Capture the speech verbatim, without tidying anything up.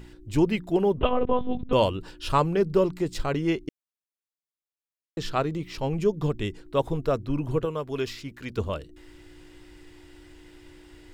যদি কোনও দল সামনের দলকে ছাড়িয়ে শারীরিক সংযোগ ঘটে, তখন তা দুর্ঘটনা বলে স্বীকৃত হয়।